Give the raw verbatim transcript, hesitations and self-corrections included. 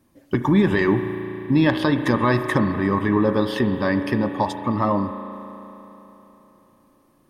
Y gwir yw, ni allai gyrraedd Cymru o rywle fel Llundain cyn y post prynhawn.